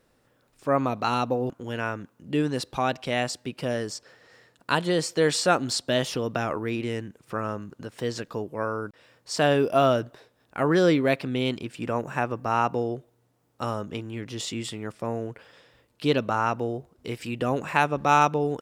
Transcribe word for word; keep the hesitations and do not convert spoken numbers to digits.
from my Bible when I'm doing this podcast because I just, there's something special about reading from the physical word. So uh, I really recommend if you don't have a Bible um, and you're just using your phone, get a Bible. If you don't have a Bible